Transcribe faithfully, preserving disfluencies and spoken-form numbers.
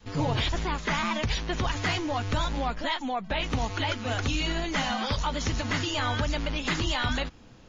Cool, that's how flatter. That's why I say more, thump more, clap more, bass more, flavor. You know all the shit that we on when I'm in the hit me on.